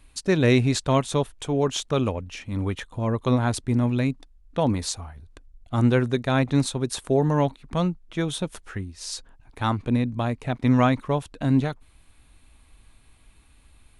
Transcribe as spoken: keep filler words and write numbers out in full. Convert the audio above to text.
Still, he starts off towards the lodge in which Coracle has been of late domiciled, under the guidance of its former occupant, Joseph Preece, accompanied by Captain Rycroft and Jack.